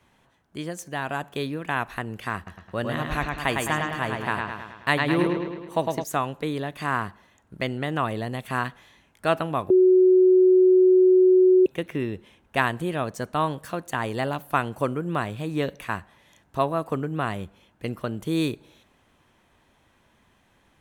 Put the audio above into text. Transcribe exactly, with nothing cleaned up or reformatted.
ดิฉันสุดารัตน์เกยุราพันธ์ค่ะหัวหน้าพรรคไทยสร้างไทยค่ะอายุหกสิบสองปีแล้วค่ะเป็นแม่หน่อยแล้วนะคะก็ต้องบอกก็คือการที่เราจะต้องเข้าใจและรับฟังคนรุ่นใหม่ให้เยอะค่ะเพราะว่าคนรุ่นใหม่เป็นคนที่